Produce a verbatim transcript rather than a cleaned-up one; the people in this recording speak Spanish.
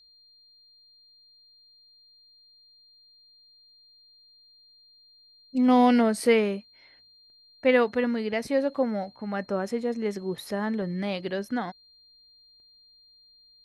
No, no sé. Pero, pero muy gracioso como, como a todas ellas les gustan los negros, ¿no?